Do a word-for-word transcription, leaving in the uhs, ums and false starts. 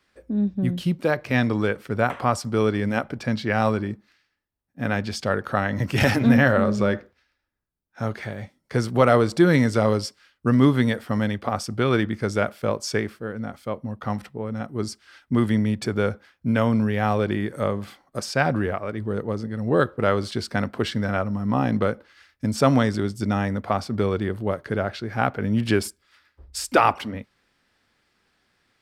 Mm-hmm. You keep that candle lit for that possibility and that potentiality. And I just started crying again there. Mm-hmm. I was like, okay. Because what I was doing is I was removing it from any possibility because that felt safer and that felt more comfortable. And that was moving me to the known reality of a sad reality where it wasn't going to work. But I was just kind of pushing that out of my mind. But in some ways it was denying the possibility of what could actually happen. And you just stopped me.